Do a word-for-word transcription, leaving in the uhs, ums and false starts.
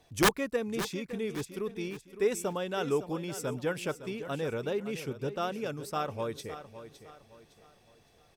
જો કે તેમની શીખની વિસ્તૃતિ તે સમયના લોકોની સમજણશક્તિ અને હૃદયની શુદ્ધતાની અનુસાર હોય છે.